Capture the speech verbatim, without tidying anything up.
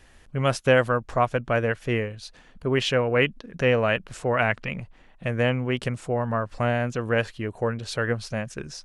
We must therefore profit by their fears, but we shall await daylight before acting, and then we can form our plans of rescue according to circumstances.